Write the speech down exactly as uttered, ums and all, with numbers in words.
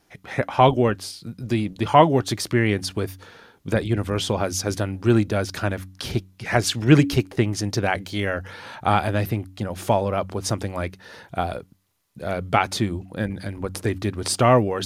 Hogwarts, the, the Hogwarts experience with that Universal has has done really does kind of kick has really kicked things into that gear, uh, and I think you know followed up with something like uh, uh, Batuu and and what they did with Star Wars.